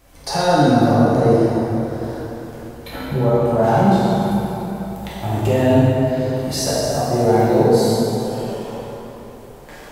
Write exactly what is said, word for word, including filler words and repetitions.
turning body work round, and again you set up your angles.